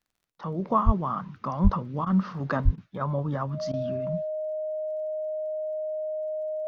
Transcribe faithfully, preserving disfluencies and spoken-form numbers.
土瓜灣港島灣附近有無幼稚園？